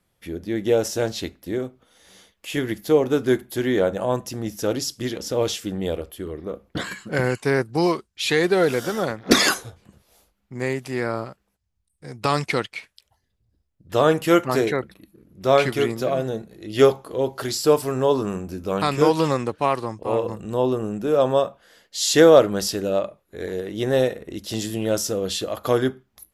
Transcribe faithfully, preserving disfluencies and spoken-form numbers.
yapıyor. Diyor gel sen çek diyor. Kubrick de orada döktürüyor. Yani antimilitarist bir savaş filmi yaratıyor orada. Evet, evet, bu şey de öyle değil mi? Neydi ya? E, Dunkirk. Dunkirk de Dunkirk Dunkirk Kubrick'in de değil mi? aynen yok o Christopher Nolan'ındı Ha, Dunkirk. Nolan'ın da, pardon O pardon. Nolan'ındı ama şey var mesela e, yine İkinci Dünya Savaşı